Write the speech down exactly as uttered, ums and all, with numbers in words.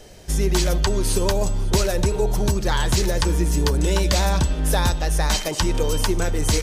Silila mpuso ola ndingokhuta zinazo zizioneka saka saka ntchito simabeze